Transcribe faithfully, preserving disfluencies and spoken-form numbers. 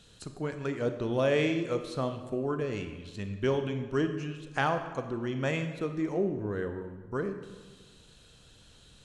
Subsequently, a delay of some four days in building bridges out of the remains of the old railroad bridge